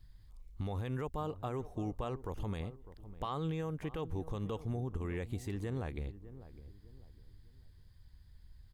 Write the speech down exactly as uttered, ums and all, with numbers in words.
মহেন্দ্ৰপাল আৰু শূৰপাল প্ৰথমে পাল নিয়ন্ত্ৰিত ভূখণ্ডসমূহ ধৰি ৰাখিছিল যেন লাগে।